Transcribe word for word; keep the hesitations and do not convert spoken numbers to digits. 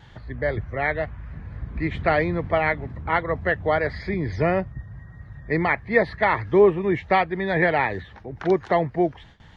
A Cibele Fraga, que está indo para a agro, agropecuária Cinzan, em Matias Cardoso, no estado de Minas Gerais. O ponto está um pouco